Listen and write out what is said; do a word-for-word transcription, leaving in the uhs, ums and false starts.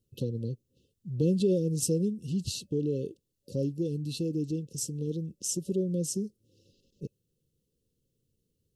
tanımak. Bence yani senin hiç böyle kaygı, endişe edeceğin kısımların sıfır olması